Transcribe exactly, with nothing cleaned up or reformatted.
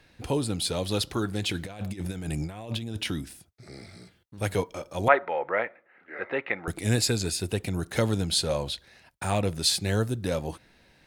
impose themselves, lest peradventure God give them an acknowledging of the truth. Mm-hmm. Like a, a, a light bulb, right? Yeah. That they can, and it says this, that they can recover themselves out of the snare of the devil.